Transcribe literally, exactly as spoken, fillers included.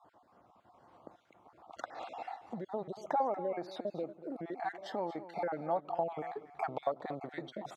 We will discover very soon that we actually care not only about individuals